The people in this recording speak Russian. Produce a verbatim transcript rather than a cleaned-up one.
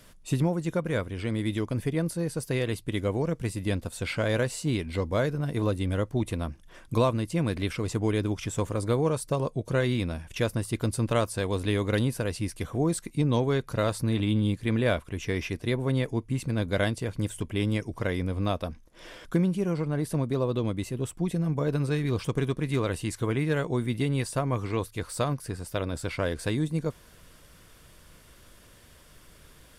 седьмого декабря в режиме видеоконференции состоялись переговоры президентов США и России Джо Байдена и Владимира Путина. Главной темой длившегося более двух часов разговора стала Украина, в частности, концентрация возле ее границ российских войск и новые красные линии Кремля, включающие требования о письменных гарантиях невступления Украины в НАТО. Комментируя журналистам у Белого дома беседу с Путиным, Байден заявил, что предупредил российского лидера о введении самых жестких санкций со стороны США и их союзников,